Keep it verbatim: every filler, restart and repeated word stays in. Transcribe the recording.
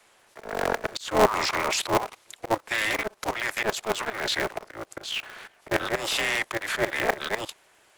σε όλους γνωστό ότι είναι πολύ διασπασμένες οι αρμοδιότητες. Ελέγχει η περιφέρεια, ελέγχει